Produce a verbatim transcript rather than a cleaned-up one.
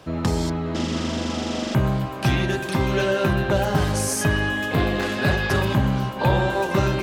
Qu'une douleur passe, l'attend en regardant